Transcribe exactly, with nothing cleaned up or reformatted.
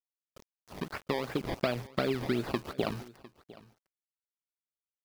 six four six five five zero six one.